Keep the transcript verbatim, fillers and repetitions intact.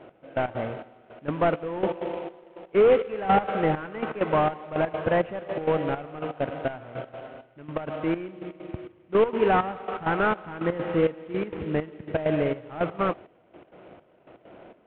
है। नंबर दो, एक गिलास नहाने के बाद ब्लड प्रेशर को नॉर्मल करता है। नंबर तीन, दो गिलास खाना खाने से तीस मिनट पहले हाजमा